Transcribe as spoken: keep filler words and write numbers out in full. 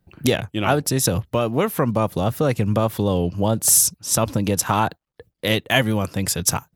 Yeah, you know? I would say so. But we're from Buffalo. I feel like in Buffalo, once something gets hot, it everyone thinks it's hot.